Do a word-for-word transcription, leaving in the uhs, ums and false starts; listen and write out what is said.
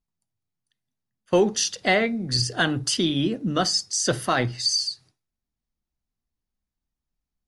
Poached eggs and tea must suffice.